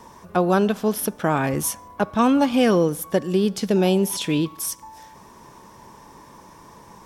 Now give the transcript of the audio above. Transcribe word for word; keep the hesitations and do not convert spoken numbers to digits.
A wonderful surprise. Upon the hills that lead to the main streets,